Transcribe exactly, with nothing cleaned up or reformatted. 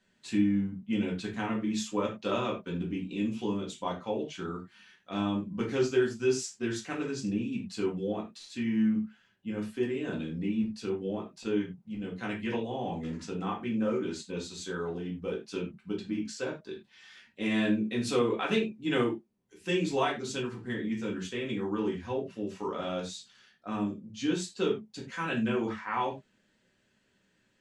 to, you know, to kind of be swept up and to be influenced by culture, um, because there's this, there's kind of this need to want to, you know, fit in and need to want to, you know, kind of get along and to not be noticed necessarily, but to, but to be accepted. And, and so I think, you know, things like the Center for Parent Youth Understanding are really helpful for us, um, just to, to kind of know how